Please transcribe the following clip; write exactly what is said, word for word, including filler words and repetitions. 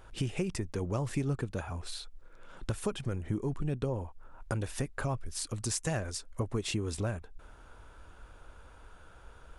He hated the wealthy look of the house, the footman who opened the door, and the thick carpets of the stairs up which he was led.